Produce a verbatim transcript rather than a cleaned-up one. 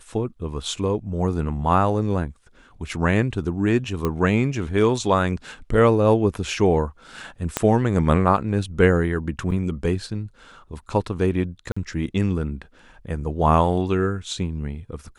foot of a slope more than a mile in length, which ran to the ridge of a range of hills lying parallel with the shore, and forming a monotonous barrier between the basin of cultivated country inland and the wilder scenery of the